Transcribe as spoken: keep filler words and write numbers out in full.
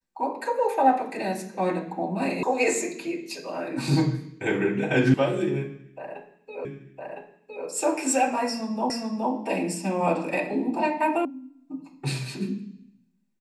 Como que eu vou falar para a criança, olha, coma é com esse kit lá. É verdade, fazer. Se eu quiser mais um, não, não tem, senhora. É um para cada um.